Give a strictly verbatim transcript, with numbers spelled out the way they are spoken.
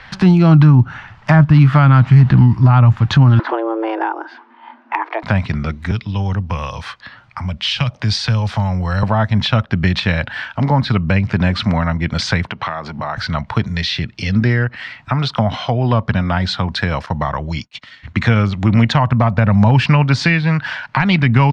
First thing you gonna do after you find out you hit the lotto for two hundred twenty-one million dollars? After thanking the good Lord above, I'm going to chuck this cell phone wherever I can chuck the bitch at. I'm going to the bank the next morning. I'm getting a safe deposit box, and I'm putting this shit in there. I'm just going to hole up in a nice hotel for about a week. Because when we talked about that emotional decision, I need to go